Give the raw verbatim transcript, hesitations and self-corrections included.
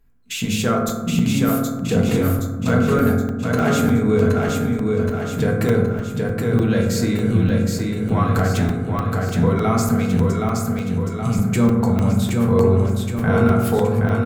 She shout, she shout, Jacquel, my brother, catch me well, catch me well, Jacquel, Jacquel, who like say, who like say, one catch him, one catch him, but last minute, but last minute, but last minute, jump, come on, jump, come on, and I fall, and